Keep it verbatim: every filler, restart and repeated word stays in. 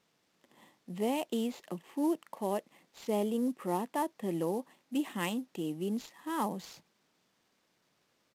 there is a food court selling Prata Telur behind Tavin's house.